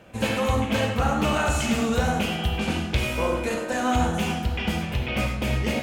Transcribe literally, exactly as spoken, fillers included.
Contemplando la ciudad, ¿por qué te vas?